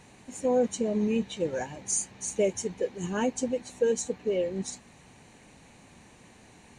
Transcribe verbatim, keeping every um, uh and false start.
Authority on Meteorites stated that the height of its first appearance